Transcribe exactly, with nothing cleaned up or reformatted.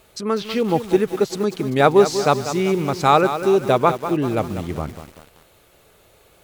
اتھ منٛز چھِ مُختٔلِف قٕسمٕک مٮ۪وٕ، سبزی، مصالہٕ تہٕ دوا کُلۍ لبنہٕ یِوان۔